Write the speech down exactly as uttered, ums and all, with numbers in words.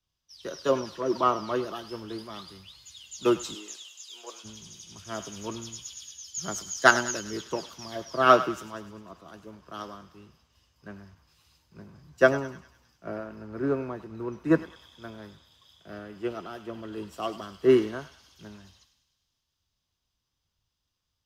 sẽ tiêu một play ba là mấy ở đây cho mình lên bàn thì đôi chỉ một hai tầm ngôn hai tầm căng để mình top mai prao thì xem ai muốn ở tại trong prao bàn thì này chẳng nâng riêng mà chấm luôn tiết nâng dương ở đây cho mình lên sau bàn tì á nâng